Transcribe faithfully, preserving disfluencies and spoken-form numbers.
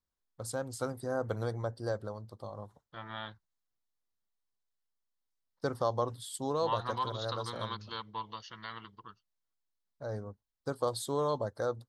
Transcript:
بس احنا بنستخدم فيها برنامج ماتلاب لو انت تعرفه. تمام. ترفع برضو الصورة ما وبعد احنا كده بتكتب برضو عليها استخدمنا مثلا. ماتلاب برضو عشان نعمل البروجكت. ايوه. ترفع الصورة وبعد كده